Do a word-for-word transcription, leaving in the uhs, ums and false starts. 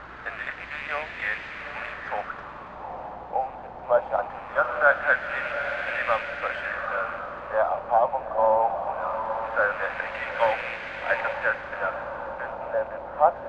in der Diskussion gehen um die Zucht. Um zum Beispiel an das halt nicht, indem man zum Beispiel äh, mehr Erfahrung braucht, oder mehr Energie braucht, als das jetzt in der Level hat.